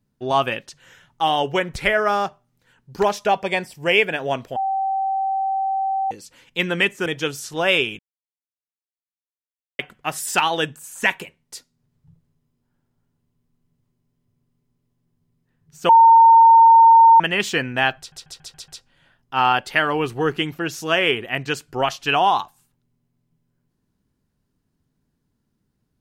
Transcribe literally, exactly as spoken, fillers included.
Love it. Uh, when Tara brushed up against Raven at one point, in the midst of the image of Slade, like a solid second. So, admonition that uh, Tara was working for Slade and just brushed it off.